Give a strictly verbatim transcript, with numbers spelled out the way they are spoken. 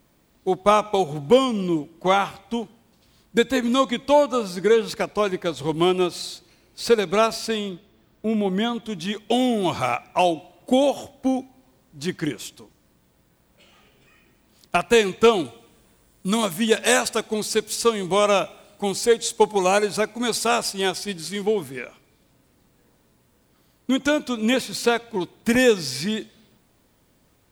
o Papa Urbano quarto determinou que todas as igrejas católicas romanas celebrassem um momento de honra ao corpo de Cristo. Até então, não havia esta concepção, embora conceitos populares já começassem a se desenvolver. No entanto, neste século treze,